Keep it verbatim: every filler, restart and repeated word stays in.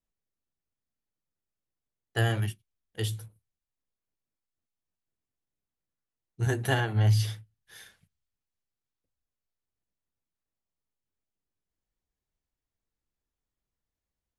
تمام قشطة. قشطة. تمام ماشي.